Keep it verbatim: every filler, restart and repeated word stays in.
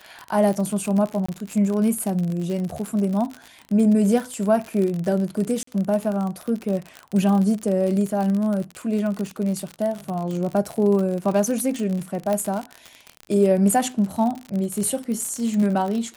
à l'attention sur moi pendant toute une journée, ça me gêne profondément. Mais de me dire, tu vois, que d'un autre côté, je compte pas faire un truc où j'invite euh, littéralement euh, tous les gens que je connais sur Terre. Enfin, je vois pas trop... Enfin, euh, perso, je sais que je ne ferai pas ça. Et, euh, mais ça, je comprends. Mais c'est sûr que si je me marie, je